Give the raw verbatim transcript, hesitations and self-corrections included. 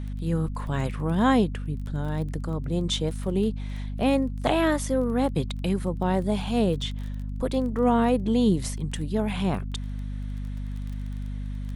"You're quite right," replied the goblin cheerfully, "and there's a rabbit over by the hedge, putting dried leaves into your hat."